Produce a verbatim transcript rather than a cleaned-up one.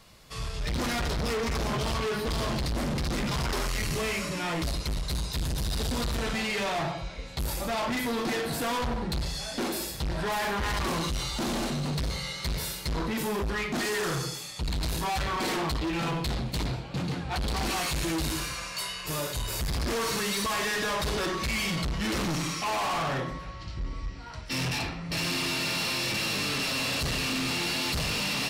They don't have to play one of our longer songs in honor of you playing tonight. This one's going to be uh, about people who get stoned and drive around. Or people who drink beer and drive around, you know. That's what I like to do. But unfortunately, you might end up with a D U R.